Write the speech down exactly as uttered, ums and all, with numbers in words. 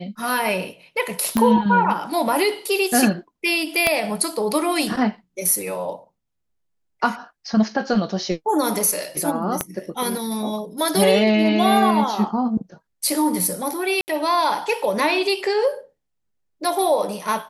はい。なんか気う候ん。がもうまるっきり違っうん。ていて、もうちょっと驚いたんはい。ですよ。あ、その二つの都市そうなんです。そうなんです。がってことあですか？の、マドリードへえ、違は、うんだ。違うんです。マドリードは結構内陸の方にあ